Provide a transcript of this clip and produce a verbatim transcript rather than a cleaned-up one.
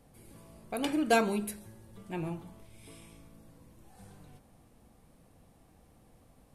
Para não grudar muito na mão.